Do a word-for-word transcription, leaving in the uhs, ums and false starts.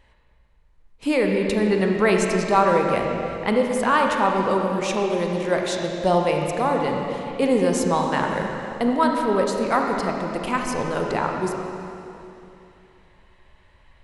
Here he turned and embraced his daughter again, and if his eye traveled over her shoulder in the direction of Belvane's garden, it is a small matter, and one for which the architect of the castle, no doubt, was